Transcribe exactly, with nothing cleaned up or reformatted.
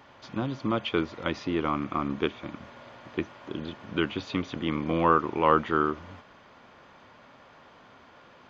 Not as much as I see it on, on Bitfin. They, there just seems to be more larger